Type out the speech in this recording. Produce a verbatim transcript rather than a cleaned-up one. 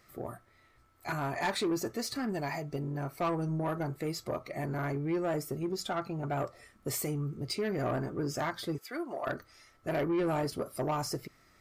for. Uh, actually, it was at this time that I had been uh, following Morg on Facebook, and I realized that he was talking about the same material, and it was actually through Morg that I realized what philosophy